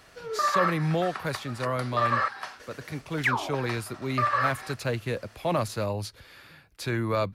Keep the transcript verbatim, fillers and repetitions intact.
So many more questions in our own mind, but the conclusion surely is that we have to take it upon ourselves to uh,